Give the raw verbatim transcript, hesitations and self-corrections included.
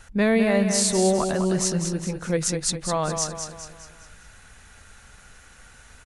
Marianne saw and listened with increasing surprise.